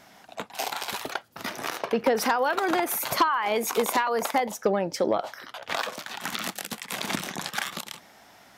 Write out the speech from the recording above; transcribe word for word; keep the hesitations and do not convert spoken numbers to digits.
Because however this ties is how his head's going to look.